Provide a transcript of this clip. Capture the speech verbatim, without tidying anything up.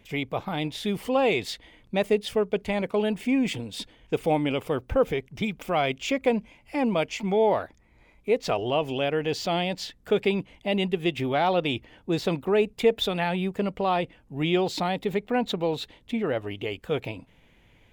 history behind soufflés, methods for botanical infusions, the formula for perfect deep-fried chicken, and much more. It's a love letter to science, cooking, and individuality, with some great tips on how you can apply real scientific principles to your everyday cooking.